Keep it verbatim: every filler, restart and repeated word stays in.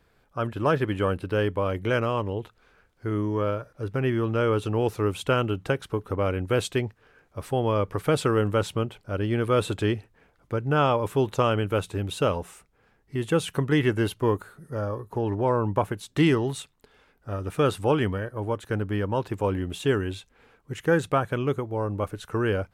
I'm delighted to be joined today by Glenn Arnold, who, uh, as many of you will know, is an author of standard textbook about investing, a former professor of investment at a university, but now a full-time investor himself. He's just completed this book uh, called Warren Buffett's Deals, uh, the first volume of what's going to be a multi-volume series, which goes back and look at Warren Buffett's career